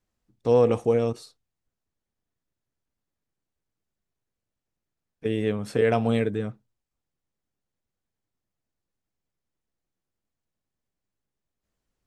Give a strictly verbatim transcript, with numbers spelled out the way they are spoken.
Todos los juegos. Sí, sí, era muy divertido.